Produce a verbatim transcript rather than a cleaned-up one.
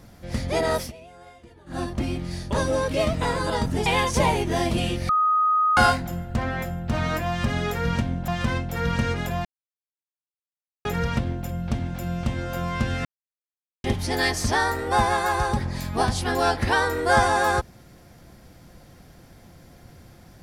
And I feel it in my heartbeat. Oh, we'll get out of this and take the heat. And I stumble, watch my world crumble.